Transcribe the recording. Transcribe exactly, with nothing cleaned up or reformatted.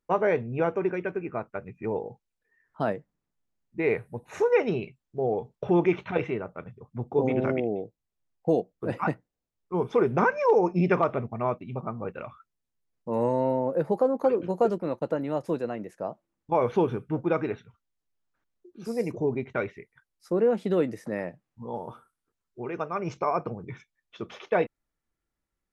我が家に鶏がいた時があったんですよ。はい。で、もう常にもう攻撃態勢だったんですよ。僕を見るたびに。おー。ほう。あうんそれ何を言いたかったのかなって今考えたら。おーえ、他のかご家族の方にはそうじゃないんですか？まあそうですよ。僕だけですよ。常に攻撃態勢。それはひどいですね。もう俺が何したと思うんです。ちょっと聞きたい。